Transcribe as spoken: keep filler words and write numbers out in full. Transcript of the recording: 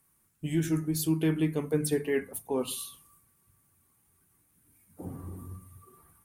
You should be suitably compensated, of course.